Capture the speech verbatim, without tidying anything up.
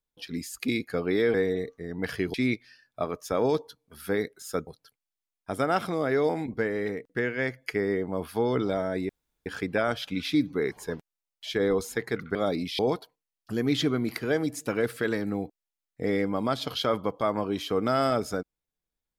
של עסקי, קריירה, מחירושי, הרצאות וסדות. אז אנחנו היום בפרק מבוא ליחידה השלישית בעצם, שעוסקת ברעישות. למי שבמקרה מצטרף אלינו ממש עכשיו בפעם הראשונה, אז